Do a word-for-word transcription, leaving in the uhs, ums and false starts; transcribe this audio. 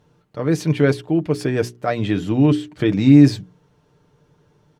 Talvez se não tivesse culpa, você ia estar em Jesus, feliz,